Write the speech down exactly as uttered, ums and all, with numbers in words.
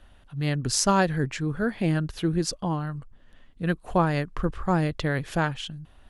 A man beside her drew her hand through his arm in a quiet, proprietary fashion.